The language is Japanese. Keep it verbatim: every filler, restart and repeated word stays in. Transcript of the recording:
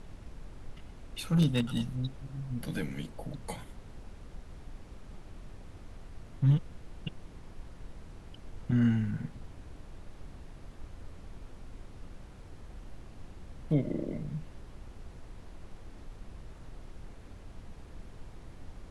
一人でディズニーランドでも行こうか。んうん。おう。